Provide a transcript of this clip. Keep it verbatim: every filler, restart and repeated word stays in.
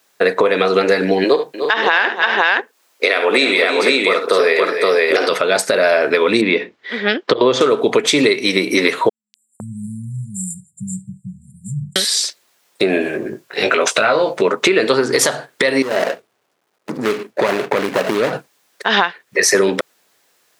la descubre más grande del mundo, ¿no? Ajá, ajá. Era Bolivia, era Bolivia, el puerto de, puerto de, de Antofagasta era de Bolivia. Uh-huh. Todo eso lo ocupó Chile y, y dejó en, enclaustrado por Chile. Entonces, esa pérdida de cual, cualitativa Ajá. de ser un